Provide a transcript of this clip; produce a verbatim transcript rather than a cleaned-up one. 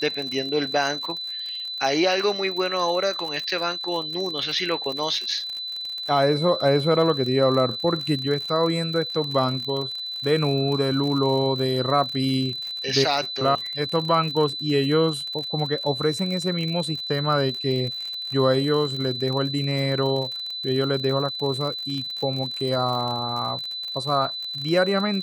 dependiendo del banco. Hay algo muy bueno ahora con este banco Nu, no sé si lo conoces. A eso, a eso era lo que te iba a hablar, porque yo he estado viendo estos bancos de Nu, de Lulo, de Rappi, de Exacto. la- estos bancos y ellos o- como que ofrecen ese mismo sistema de que yo a ellos les dejo el dinero, yo a ellos les dejo las cosas y como que a, o sea, diariamente